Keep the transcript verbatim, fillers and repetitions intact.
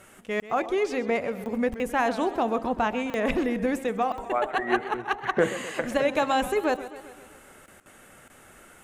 Que, OK, j'ai, ben, vous remettrez ça à jour, puis on va comparer euh, les deux, c'est bon. On va essayer ça. Vous avez commencé votre